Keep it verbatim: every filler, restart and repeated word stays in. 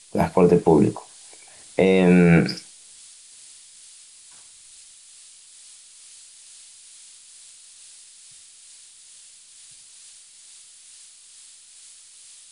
transporte público. Em,